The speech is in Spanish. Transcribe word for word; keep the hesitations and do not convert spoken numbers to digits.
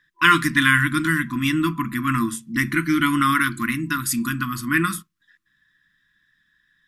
Bueno, que te la recontra recomiendo porque, bueno, de- creo que dura una hora cuarenta o cincuenta más o menos.